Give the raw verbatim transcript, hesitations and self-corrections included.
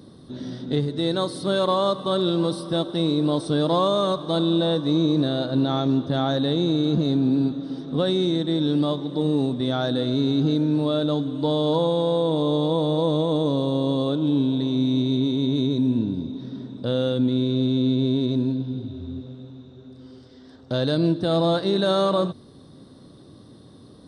اهدنا الصراط المستقيم صراط الذين أنعمت عليهم غير المغضوب عليهم ولا الضالين آمين. ألم تر إلى رب